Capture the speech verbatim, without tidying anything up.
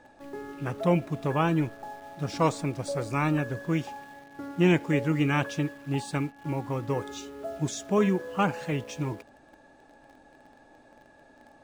Na tom putovanju došao sam do saznanja do kojih ni na koji drugi način nisam mogao doći. U spoju arhaičnog